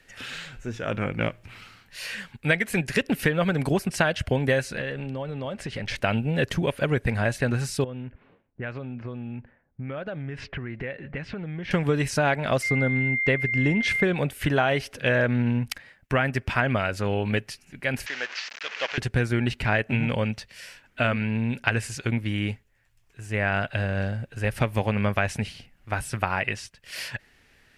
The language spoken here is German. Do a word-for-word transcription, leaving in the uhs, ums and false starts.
sich anhören, ja. Und dann gibt's den dritten Film noch mit einem großen Zeitsprung, der ist äh, im neunundneunzig entstanden, A Two of Everything heißt der, und das ist so ein, ja, so ein, so ein Murder-Mystery, der, der ist so eine Mischung, würde ich sagen, aus so einem David Lynch-Film und vielleicht ähm, Brian De Palma, so mit ganz viel mit doppelte Persönlichkeiten mhm. und ähm, alles ist irgendwie sehr, äh, sehr verworren und man weiß nicht, was wahr ist.